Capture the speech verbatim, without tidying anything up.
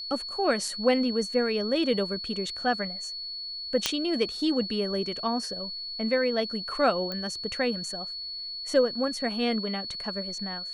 Of course, Wendy was very elated over Peter's cleverness, but she knew that he would be elated also, and very likely crow and thus betray himself, so at once her hand went out to cover his mouth.